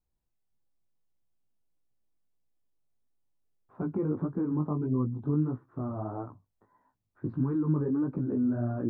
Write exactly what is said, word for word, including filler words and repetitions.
فاكر فاكر المطعم اللي وديته لنا في في اسمه ايه اللي هم بيعملوا لك ال- ال-